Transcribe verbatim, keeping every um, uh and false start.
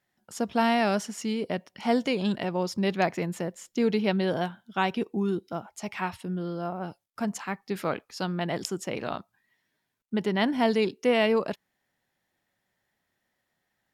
Så plejer jeg også at sige, at halvdelen af vores netværksindsats, det er jo det her med at række ud og tage kaffemøder og kontakte folk, som man altid taler om. Men den anden halvdel, det er jo at